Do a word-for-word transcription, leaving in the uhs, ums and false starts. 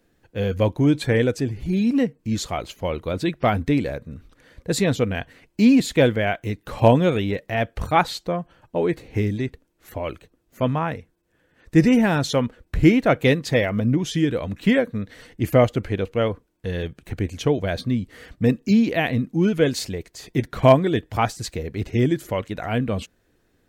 øh, hvor Gud taler til hele Israels folk, altså ikke bare en del af den. Der siger han sådan her: I skal være et kongerige af præster og et helligt folk for mig. Det er det her, som Peter gentager, men nu siger det om kirken i første Peters brev, øh, kapitel to, vers ni. Men I er en udvalgt slægt, et kongeligt præsteskab, et helligt folk, et ejendoms.